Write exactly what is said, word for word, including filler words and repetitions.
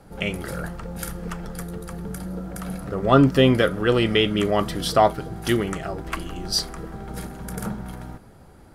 anger. The one thing that really made me want to stop doing L Ps.